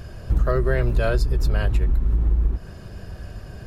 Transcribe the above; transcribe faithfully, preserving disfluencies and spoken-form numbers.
The program does its magic.